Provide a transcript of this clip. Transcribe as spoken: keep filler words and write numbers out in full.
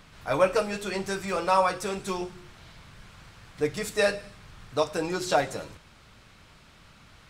I welcome you to interview, and now I turn to the gifted Doctor Niels Schuyten.